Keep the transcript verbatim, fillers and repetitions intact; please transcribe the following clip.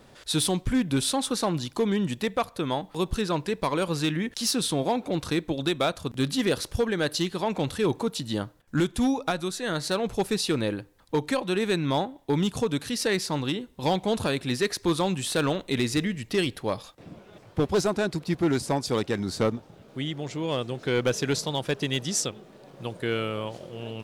Ce sont plus de cent soixante-dix communes du département, représentées par leurs élus, qui se sont rencontrées pour débattre de diverses problématiques rencontrées au quotidien. Le tout adossé à un salon professionnel. Au cœur de l'événement, au micro de Chris Alessandri, rencontre avec les exposants du salon et les élus du territoire. Pour présenter un tout petit peu le stand sur lequel nous sommes. Oui, bonjour. Donc, euh, bah, c'est le stand en fait Enedis. Donc, euh, on